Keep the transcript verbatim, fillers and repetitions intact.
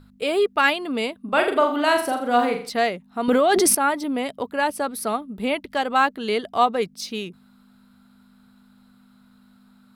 एहि पानिमे बड्ड बगुला सब रहैत छै, हम रोज साँझमे ओकरासभसँ भेंट करबाक लेल अबैत छी।